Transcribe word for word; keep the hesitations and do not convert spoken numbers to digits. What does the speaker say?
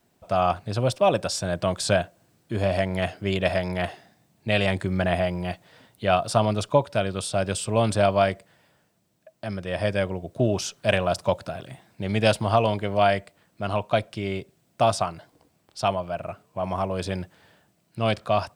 niin sä voisit valita sen, että onko se yhden hengen, viiden hengen, neljänkymmenen hengen. Ja samoin tuossa koktailitussa, että jos sulla on siellä vaikka, en mä tiedä, heitä joku luku kuusi erilaista koktailia, niin mitä jos mä haluankin vaikka, mä en halua kaikkia tasan saman verran, vaan mä haluaisin noit kahta